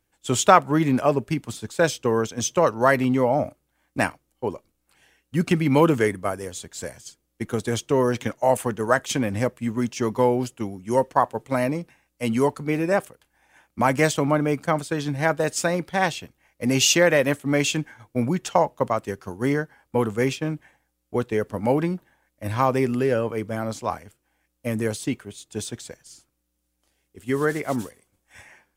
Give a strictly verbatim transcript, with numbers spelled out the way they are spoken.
So stop reading other people's success stories and start writing your own. Now, hold up. You can be motivated by their success because their stories can offer direction and help you reach your goals through your proper planning and your committed effort. My guests on Money Making Conversation have that same passion, and they share that information when we talk about their career, motivation, what they're promoting, and how they live a balanced life and their secrets to success. If you're ready, I'm ready.